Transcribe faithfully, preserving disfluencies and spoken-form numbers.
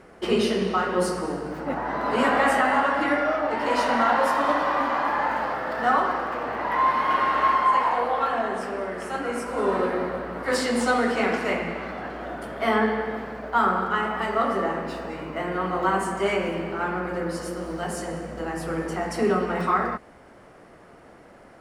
Vacation Bible School. Do you guys have one up here? Vacation Bible School? No? It's like Awanas or Sunday school or Christian summer camp thing. And um, I, I loved it actually. And on the last day, I remember there was this little lesson that I sort of tattooed on my heart.